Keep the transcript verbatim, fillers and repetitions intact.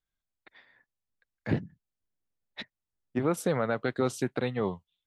E você, mano, na época que você treinou?